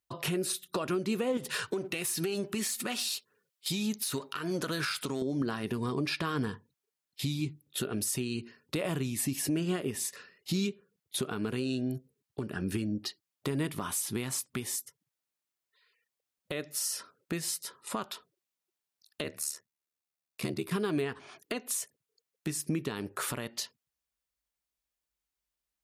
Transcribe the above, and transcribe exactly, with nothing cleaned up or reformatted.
kennst Gott und die Welt und deswegen bist weg. Hi zu andere Stromleitungen und Sterne. Hi zu am See, der ein riesiges Meer is. Hi zu am Regen und am Wind, der net was wärst bist. Etz bist fort. Etz kennt die keiner mehr. Etz bist mit deinem Gfrett